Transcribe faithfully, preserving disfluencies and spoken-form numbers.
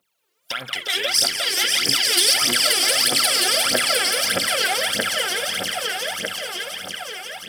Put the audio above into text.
Danke, Chris.